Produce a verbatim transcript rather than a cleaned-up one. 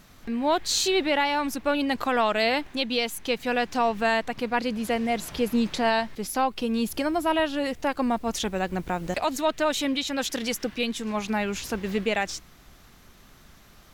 Młodsi wybierają zupełnie inne kolory, niebieskie, fioletowe, takie bardziej designerskie, znicze, wysokie, niskie, no no zależy kto jaką ma potrzebę tak naprawdę. Od złotego osiemdziesiąt do czterdziestu pięciu można już sobie wybierać.